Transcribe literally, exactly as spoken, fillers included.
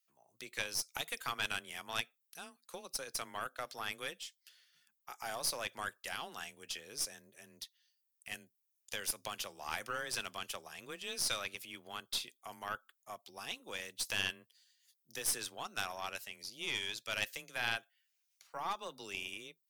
YAML, because I could comment on YAML like, oh, cool, it's a, it's a markup language. I also like markdown languages, and and and there's a bunch of libraries and a bunch of languages. So like if you want to, a markup language, then this is one that a lot of things use. But I think that probably